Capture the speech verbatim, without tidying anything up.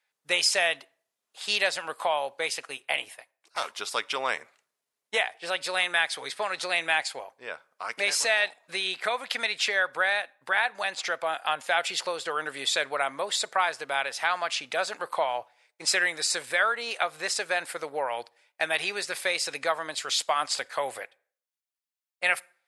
they said he doesn't recall basically anything. Oh, just like Ghislaine. Yeah, just like Ghislaine Maxwell. He's pulling a Ghislaine Maxwell. Yeah, I can't They said recall. The COVID committee chair, Brad, Brad Wenstrup, on, on Fauci's closed-door interview, said, what I'm most surprised about is how much he doesn't recall, considering the severity of this event for the world, and that he was the face of the government's response to COVID. In a